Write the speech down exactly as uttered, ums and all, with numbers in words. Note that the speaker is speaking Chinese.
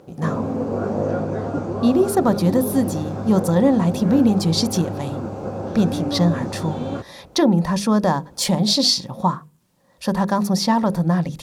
闹。伊丽莎白觉得自己有责任来替威廉爵士解围，便挺身而出，证明他说的全是实话，说他刚从夏洛特那里